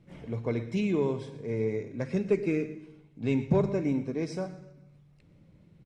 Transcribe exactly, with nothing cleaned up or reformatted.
los colectivos, eh, la gente que le importa, le interesa